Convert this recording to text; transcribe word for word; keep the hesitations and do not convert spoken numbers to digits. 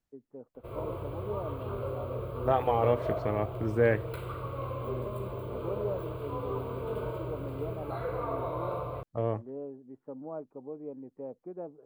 ت- تختار الكابوريا ولا لا، العادية؟ ما اعرفش بصراحة ازاي. الكابوريا ال- ال- بتبقى مليانة لحمة من جوه، اه. اللي هي بيسموها الكابوريا النتاب كده.